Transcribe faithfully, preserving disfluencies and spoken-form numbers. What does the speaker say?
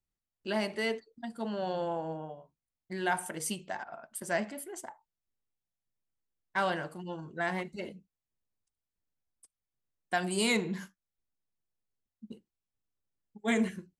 La gente de Tacna es como la fresita. ¿Sabes qué es fresa? Ah, bueno, como la gente también. Bueno.